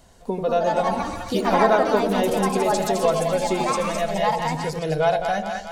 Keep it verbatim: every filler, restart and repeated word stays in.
आपको बता देता हूँ कि अगर आपको अपने आईफोन के लिए अच्छे अच्छे वॉलपेपर चाहिए, जैसे मैंने अपने आईफोन के इसमें लगा रखा है,